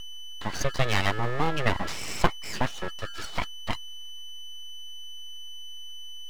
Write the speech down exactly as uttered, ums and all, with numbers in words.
Ensuite, il y a l'amendement numéro cent soixante-dix-sept.